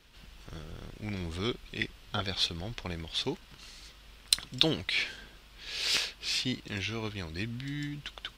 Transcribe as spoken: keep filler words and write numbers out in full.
euh, où l'on veut, et inversement pour les morceaux. Donc, si je reviens au début, touc, touc,